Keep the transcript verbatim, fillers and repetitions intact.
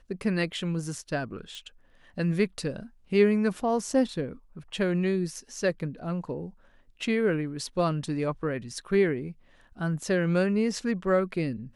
the connection was established, and Victor, hearing the falsetto of Cho Nu's second uncle cheerily respond to the operator's query, unceremoniously broke in